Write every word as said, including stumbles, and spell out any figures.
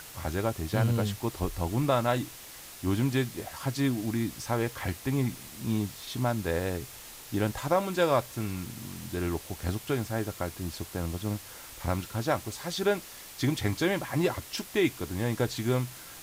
과제가 되지 않을까 음. 싶고 더, 더군다나 요즘 이제 아직 우리 사회 갈등이 심한데 이런 타다 문제 같은 데를 놓고 계속적인 사회적 갈등이 지속되는 것은 바람직하지 않고 사실은 지금 쟁점이 많이 압축돼 있거든요. 그러니까 지금